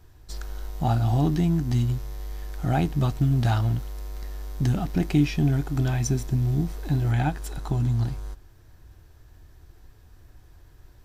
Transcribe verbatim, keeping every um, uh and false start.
While holding the right button down, the application recognizes the move and reacts accordingly.